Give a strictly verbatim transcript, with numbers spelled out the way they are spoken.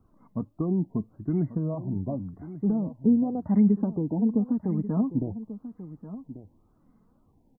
어떤 조치를 해야 한다. 네, 의미는 다른 교사들과 함께 살펴보죠. 네.